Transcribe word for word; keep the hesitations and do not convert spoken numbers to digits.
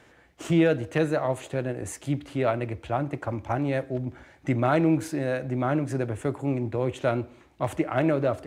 hier die These aufstellen, es gibt hier eine geplante Kampagne, um die, Meinungs-, die Meinung der Bevölkerung in Deutschland auf die eine oder auf